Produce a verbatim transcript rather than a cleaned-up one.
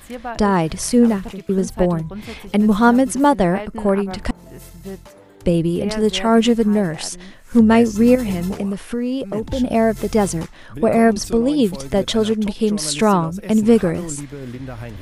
died soon after he was born, and Muhammad's mother, according to baby into the charge of a nurse who might rear him in the free, open air of the desert, where Arabs believed that children became strong and vigorous.